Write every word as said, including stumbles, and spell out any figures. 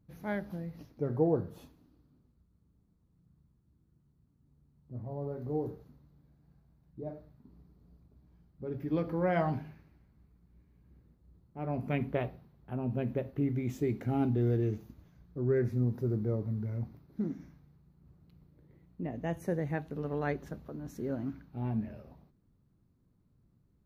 Fireplace. They're gourds. The hollow that gourd. Yep. But if you look around, I don't think that I don't think that P V C conduit is original to the building, though. Hmm. No, that's so they have the little lights up on the ceiling. I know.